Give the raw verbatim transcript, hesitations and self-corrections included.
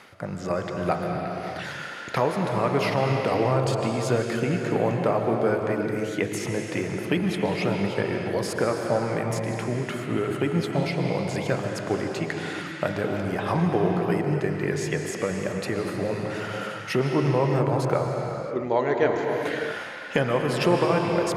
Ganz seit langem. Tausend Tage schon dauert dieser Krieg und darüber will ich jetzt mit dem Friedensforscher Michael Broska vom Institut für Friedensforschung und Sicherheitspolitik an der Uni Hamburg reden, denn der ist jetzt bei mir am Telefon. Schönen guten Morgen, Herr Broska. Guten Morgen, Herr Kempf. Ja, noch ist Joe Biden als